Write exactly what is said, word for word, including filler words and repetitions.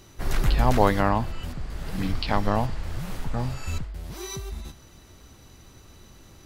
Cowboy girl. I mean cowgirl. Girl.